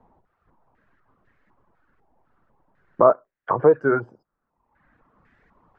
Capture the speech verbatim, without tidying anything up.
Bah, en fait, heu